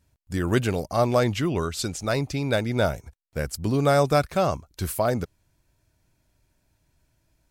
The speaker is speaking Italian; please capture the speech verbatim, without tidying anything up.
the original online jeweler since nineteen ninety-nine. That's Blue Nile dot com to find the